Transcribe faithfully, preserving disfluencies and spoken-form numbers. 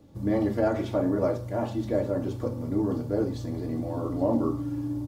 Manufacturers finally realized, gosh, these guys aren't just putting manure in the bed of these things anymore, or lumber.